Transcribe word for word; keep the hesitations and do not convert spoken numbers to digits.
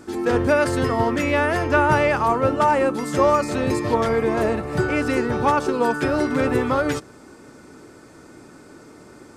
Third person or me and I are reliable sources quoted. Is it impartial or filled with emotion?